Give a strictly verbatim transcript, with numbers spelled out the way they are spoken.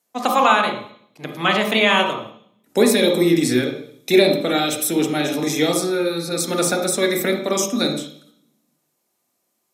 Volta a falar. Que ainda por mais é feriado. Pois era o que eu ia dizer. Tirando para as pessoas mais religiosas, a Semana Santa só é diferente para os estudantes.